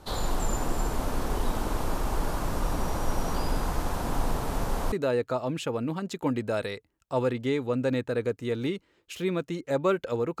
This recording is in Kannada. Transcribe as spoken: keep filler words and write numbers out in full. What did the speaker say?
ಸ್ಫೂರ್ತಿದಾಯಕ ಅಂಶವನ್ನು ಹಂಚಿಕೊಂಡಿದ್ದಾರೆ. ಅವರಿಗೆ ಒಂದನೇ ತರಗತಿಯಲ್ಲಿ ಶ್ರೀಮತಿ ಎಬರ್ಟ್ ಅವರು